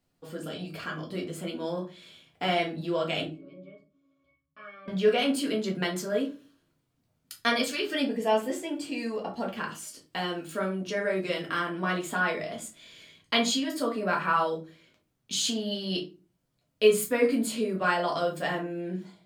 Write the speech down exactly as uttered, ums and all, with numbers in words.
was like, you cannot do this anymore. Um, you are getting too injured. And you're getting too injured mentally. And it's really funny because I was listening to a podcast um, from Joe Rogan and Miley Cyrus, and she was talking about how she is spoken to by a lot of um,